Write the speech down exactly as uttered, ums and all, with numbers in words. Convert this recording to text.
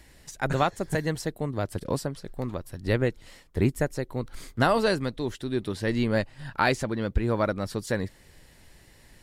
A dvadsaťsedem sekúnd, dvadsaťosem sekúnd, dvadsaťdeväť, tridsať sekúnd. Naozaj sme tu v štúdiu, tu sedíme, aj sa budeme prihovárať na sociálnych